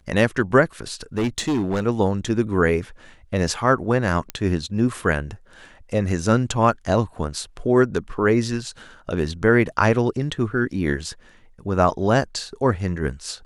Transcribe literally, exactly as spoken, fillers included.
And after breakfast they too went alone to the grave, and his heart went out to his new friend, and his untaught eloquence poured the praises of his buried idol into her ears, without let or hindrance.